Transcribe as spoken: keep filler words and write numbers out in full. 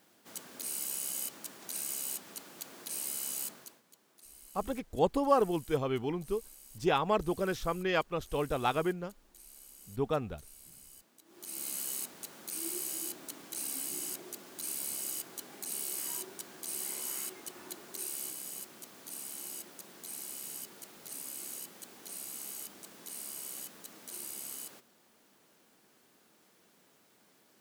আপনাকে কতবার বলতে হবে বলুন তো যে আমার দোকানের সামনে আপনার স্টলটা লাগাবেন না? দোকানদার